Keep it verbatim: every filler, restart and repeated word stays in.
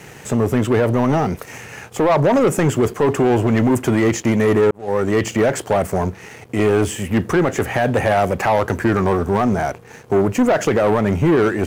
some of the things we have going on. So Rob, one of the things with Pro Tools when you move to the H D Native or the H D X platform is you pretty much have had to have a tower computer in order to run that. Well, what you've actually got running here is